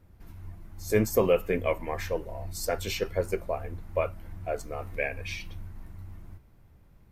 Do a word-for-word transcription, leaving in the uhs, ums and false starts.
Since the lifting of martial law, censorship has declined, but has not vanished.